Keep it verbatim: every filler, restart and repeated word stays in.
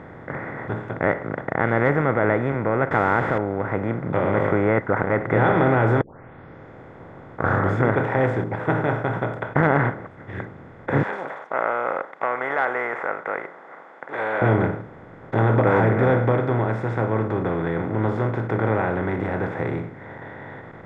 انا لازم ابقى لاقيين بقولك على عشاء وهجيب اه مشويات وحاجات يا عم كده. انا عازمك، بس انت تحاسب. اه آه، مين اللي عليه يسأل طيب؟ انا انا بقى طيب هديلك برضو مؤسسة برضو دولية، منظمة التجارة العالمية دي هدفها ايه؟